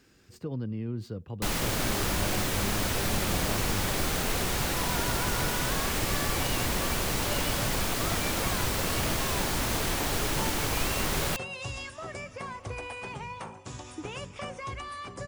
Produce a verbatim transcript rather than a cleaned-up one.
Still in the news, uh, public